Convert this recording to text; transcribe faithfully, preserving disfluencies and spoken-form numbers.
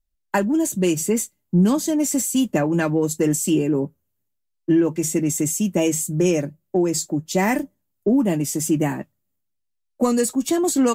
Algunas veces no se necesita una voz del cielo. Lo que se necesita es ver o escuchar una necesidad. Cuando escuchamos lo